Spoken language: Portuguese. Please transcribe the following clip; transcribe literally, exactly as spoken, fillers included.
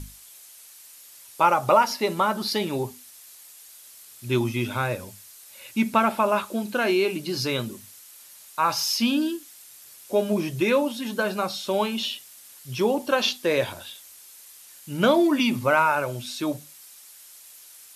para blasfemar do Senhor, Deus de Israel, e para falar contra ele, dizendo: assim como os deuses das nações de outras terras não livraram seu